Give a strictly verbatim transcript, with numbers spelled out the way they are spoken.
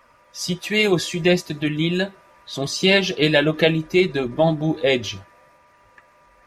Situé au sud-est de l'île, son siège est la localité de Bamboo Hedge.